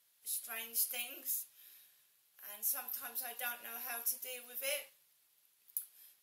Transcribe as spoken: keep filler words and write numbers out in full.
strange things, and sometimes I don't know how to deal with it.